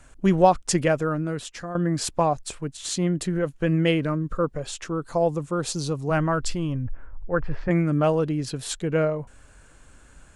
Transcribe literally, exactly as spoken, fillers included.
We walked together in those charming spots which seemed to have been made on purpose to recall the verses of Lamartine or to sing the melodies of Scudo.